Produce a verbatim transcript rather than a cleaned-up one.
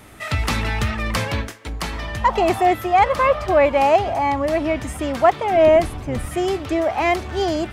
Okay, so it's the end of our tour day, and we were here to see what there is to see, do, and eat